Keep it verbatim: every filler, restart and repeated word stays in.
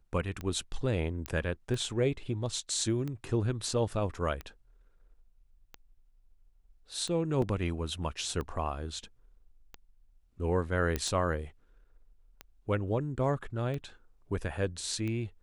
but it was plain that at this rate he must soon kill himself outright. So nobody was much surprised, nor very sorry, when one dark night, with a head sea,